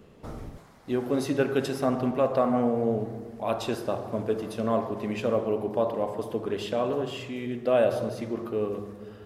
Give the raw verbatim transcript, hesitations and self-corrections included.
Eu consider că ce s-a întâmplat anul acesta competițional cu Timișoara Vâlcul patru a fost o greșeală și de aia sunt sigur că